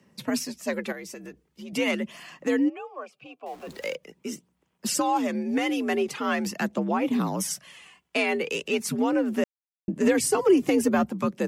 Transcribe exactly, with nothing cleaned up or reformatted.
his press secretary said that he did. There are numerous people that saw him many, many times at the White House. And it's one of the, there's so many things about the book that